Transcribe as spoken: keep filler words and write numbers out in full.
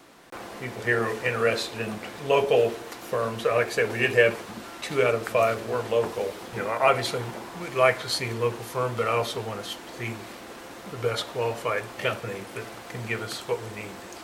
people here are interested in local firms. Like I said, we did have two out of five were local. You know, obviously we'd like to see a local firm, but I also want to see the best qualified company that can give us what we need.